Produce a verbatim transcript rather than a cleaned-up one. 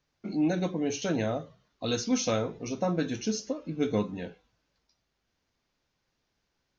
innego pomieszczenia, ale słyszę, że tam będzie czysto i wygodnie.